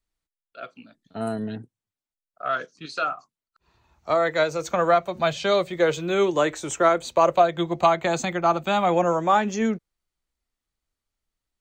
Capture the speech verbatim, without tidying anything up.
Definitely. All right, man. All right. Peace out. All right, guys, that's going to wrap up my show. If you guys are new, like, subscribe, Spotify, Google Podcasts, Anchor dot F M. I want to remind you,